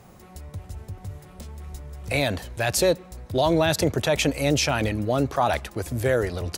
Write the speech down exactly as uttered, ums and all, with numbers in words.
And that's it. Long-lasting protection and shine in one product with very little